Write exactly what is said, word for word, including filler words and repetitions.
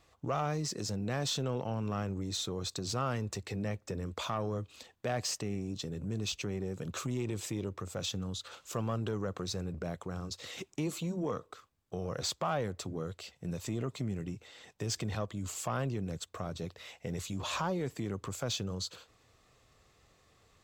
Rise is a national online resource designed to connect and empower backstage and administrative and creative theater professionals from underrepresented backgrounds. If you work or aspire to work in the theater community, this can help you find your next project. And if you hire theater professionals,